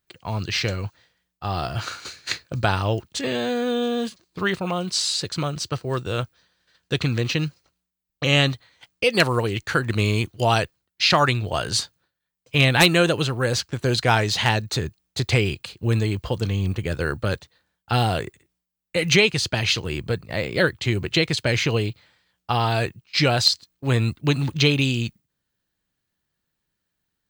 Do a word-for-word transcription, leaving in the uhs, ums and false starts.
on the show uh, about uh, three or four months, six months before the, the convention. And it never really occurred to me what sharding was. And I know that was a risk that those guys had to, to take when they pulled the name together. But uh, Jake especially, but uh, Eric too, but Jake especially, uh, just when when J D